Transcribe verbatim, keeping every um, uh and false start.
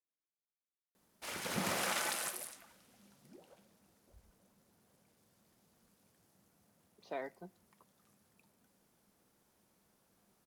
Certo.